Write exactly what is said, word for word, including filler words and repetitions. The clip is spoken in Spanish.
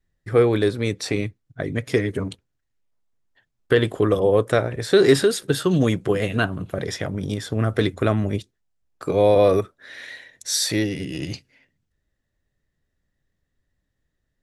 Hijo de Will Smith, sí. Ahí me quedé yo. Peliculota. Eso, eso es, eso es muy buena, me parece a mí. Es una película muy God. Sí.